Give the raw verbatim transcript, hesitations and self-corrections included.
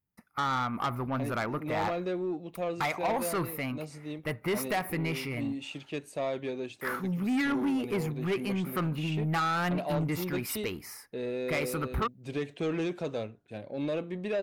um, of the ones yani, that I looked at. Bu, bu tarz I also yani, think diyeyim, that this hani, definition şirket sahibi ya da işte clearly is written from the non-industry space. E, okay, so the per- direktörleri kadar yani onlara bir biraz